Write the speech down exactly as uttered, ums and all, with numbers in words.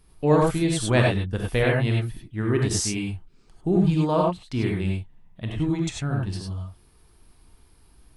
Orpheus wedded the fair nymph Eurydice, whom he loved dearly, and who returned his love.